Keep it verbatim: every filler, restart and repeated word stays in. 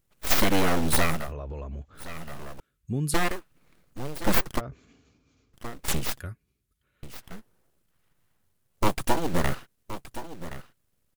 v seriálu Zahrala volá mu. Munzar, Kafka, Příška. Október, október.